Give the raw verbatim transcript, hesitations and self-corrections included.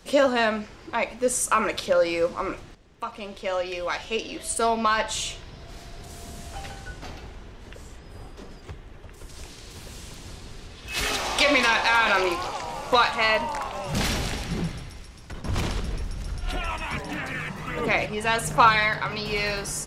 Kill him. I, this, I'm gonna kill you. I'm gonna fucking kill you. I hate you so much. Give me that out on me, butthead. Okay, he's as fire. I'm gonna use